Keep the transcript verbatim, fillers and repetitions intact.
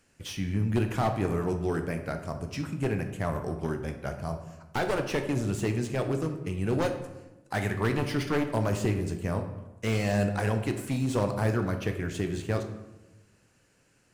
So you can get a copy of it at old glory bank dot com, but you can get an account at old glory bank dot com. I got to check into the savings account with them, and you know what? I get a great interest rate on my savings account, and I don't get fees on either my checking or savings accounts.